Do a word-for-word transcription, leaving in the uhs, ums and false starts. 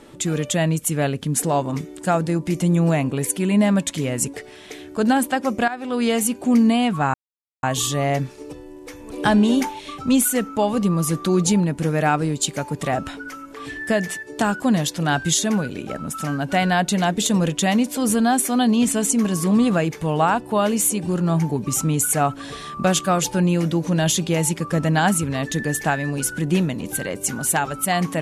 u rečenici velikim slovom, kao da je u pitanju engleski ili nemački jezik. Kod nas takva pravila u jeziku ne važe. A mi, mi se povodimo za tuđim ne proveravajući kako treba. Kad tako nešto napišemo ili jednostavno na taj način napišemo rečenicu, za nas ona nije sasvim razumljiva i polako, ali sigurno gubi smisao. Baš kao što nije u duhu našeg jezika kada naziv nečega stavimo ispred imenice, recimo Sava centar,